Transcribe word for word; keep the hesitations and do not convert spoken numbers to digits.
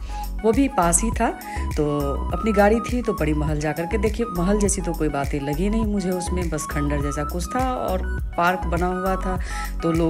वो भी पास ही था, तो अपनी गाड़ी थी तो बड़ी महल जा कर के देखिए। महल जैसी तो कोई बातें लगी नहीं मुझे उसमें, बस खंडर जैसा कुछ था और पार्क बना हुआ था। तो लोग